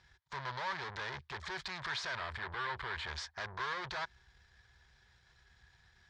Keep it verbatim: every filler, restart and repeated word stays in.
For Memorial Day, get fifteen percent off your Burrow purchase at burrow dot com.